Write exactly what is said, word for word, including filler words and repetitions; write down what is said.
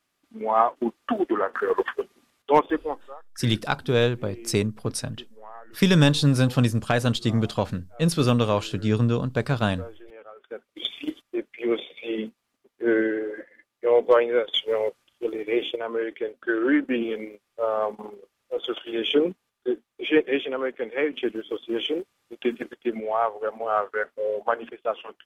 mois autour de la Créolophonie. Donc c'est pour ça. Sie liegt aktuell bei zehn Prozent. Viele Menschen sind von diesen Preisanstiegen betroffen, insbesondere auch Studierende und Bäckereien. Asian American Heritage Association était débuté moi vraiment avec une manifestation